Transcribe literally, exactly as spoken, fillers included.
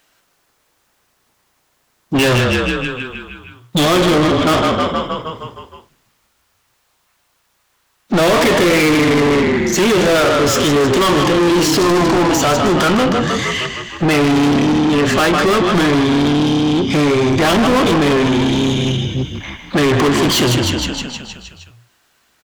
Ya. No, yo no. No, que te. Sí, o sea, pues que yo últimamente me he visto, como me estabas preguntando, me vi el Fight Club, me vi eh, Django y me vi. Me vi Pulp Fiction.